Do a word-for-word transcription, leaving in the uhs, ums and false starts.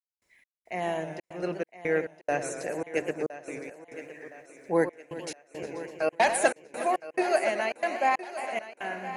and a little bit of your dust to look at the book work. So that's something for you, and I am back. And, um,